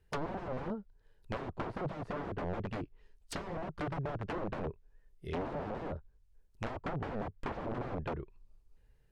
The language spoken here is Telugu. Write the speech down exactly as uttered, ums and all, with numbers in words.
నేను కోసం చేసిన వాటికి చాలా కృతజ్ఞతతో ఉంటాను. ఏమన్నా నాకు వాళ్ళు ఎప్పుడు ఉంటారు.